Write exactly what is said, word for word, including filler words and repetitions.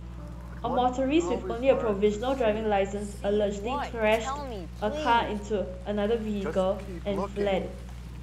A motorist with only a provisional driving license allegedly crashed a car into another vehicle and fled.